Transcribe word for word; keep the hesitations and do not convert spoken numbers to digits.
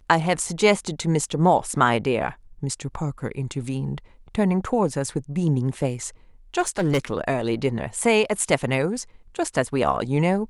"I have suggested to Mister Moss, my dear," Mister Parker intervened, turning towards us with beaming face, "just a little early dinner, say at Stefano's, just as we are, you know.